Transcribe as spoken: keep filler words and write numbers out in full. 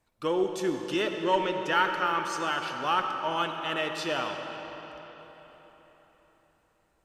Go to GetRoman.com slash locked on NHL.